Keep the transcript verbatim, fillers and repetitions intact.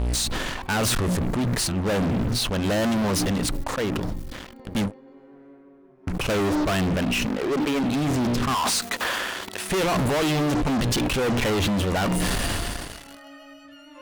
as with the Greeks and Romans, when learning was in its cradle, to be clothed by invention, it would be an easy task to fill up volumes upon particular occasions without